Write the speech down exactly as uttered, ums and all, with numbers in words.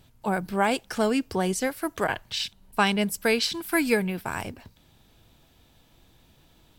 or a bright Chloe blazer for brunch. Find inspiration for your new vibe.